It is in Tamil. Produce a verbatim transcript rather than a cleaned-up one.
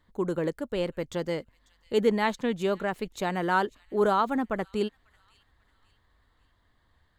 குடுகளுக்கு பெயர் பெற்றது. இது நேஷனல் ஜியோகிராஃபிக் சேனலால் ஒரு ஆவணப்படத்தில்